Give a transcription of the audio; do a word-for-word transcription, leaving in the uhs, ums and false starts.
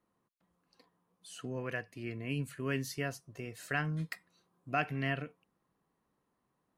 Su obra tiene influencias de Frank Wagner.